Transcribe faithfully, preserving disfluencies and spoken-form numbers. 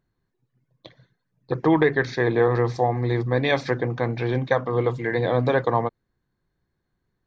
The two-decade failure of reform leave many African countries incapable of leading another economic.